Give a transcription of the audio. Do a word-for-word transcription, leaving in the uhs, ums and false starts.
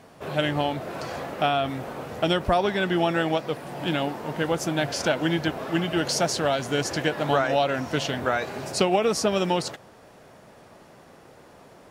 heading home. Um, and they're probably going to be wondering what the, you know, okay, what's the next step? We need to we need to accessorize this to get them on right. the water and fishing. Right. So what are some of the most